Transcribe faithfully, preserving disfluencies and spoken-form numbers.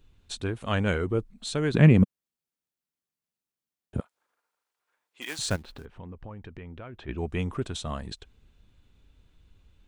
Stiff, I know, but so is any man. He is sensitive on the point of being doubted or being criticized.